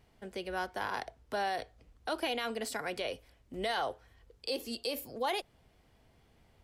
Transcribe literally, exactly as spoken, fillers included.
something about that. But, okay, now I'm going to start my day. No. If, you, if what it...